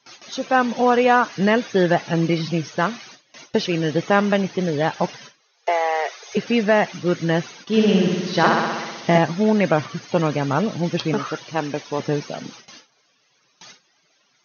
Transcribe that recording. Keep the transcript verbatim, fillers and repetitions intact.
tjugofemåriga Nell Sive Indigenista försvinner i december nittionio och eh, Ifive Goodness Kinsha, eh, hon är bara sjutton år gammal. Hon försvinner i september tvåtusen.